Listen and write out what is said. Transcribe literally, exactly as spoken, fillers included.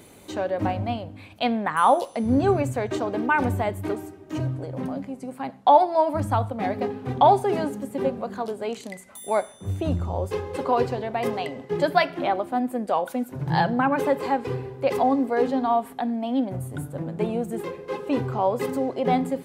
each other by name. And now, a new research showed that marmosets, those cute little monkeys you find all over South America, also use specific vocalizations or fecals to call each other by name. Just like elephants and dolphins, uh, marmosets have their own version of a naming system. They use these fecals to identify